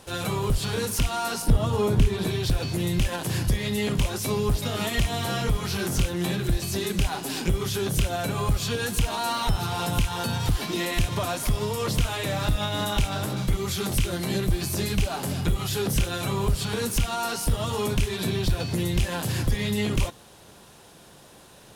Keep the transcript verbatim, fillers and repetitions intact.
Рушится, снова бежишь от меня. Ты непослушная, рушится мир без тебя. Рушится, рушится, непослушная. Рушится мир без тебя. Рушится, рушится, снова бежишь от меня. Ты непослушная.